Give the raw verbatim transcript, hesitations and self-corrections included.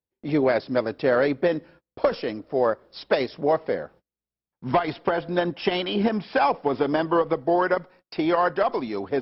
U S military been pushing for space warfare. Vice President Cheney himself was a member of the board of T R W, his